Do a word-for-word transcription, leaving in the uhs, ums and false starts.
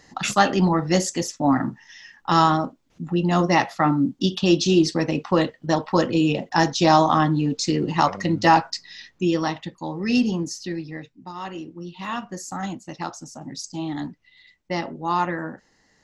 a slightly more viscous form. Uh, we know that from E K Gs where they put, they'll put a, a gel on you to help conduct the electrical readings through your body. We have the science that helps us understand that water